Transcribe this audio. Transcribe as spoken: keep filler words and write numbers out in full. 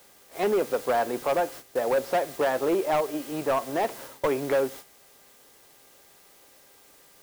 any of the Bradley products, their website, bradley lee dot net, or you can go